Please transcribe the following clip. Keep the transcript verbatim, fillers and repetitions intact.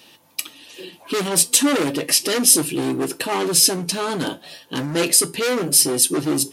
He has toured extensively with Carlos Santana and makes appearances with his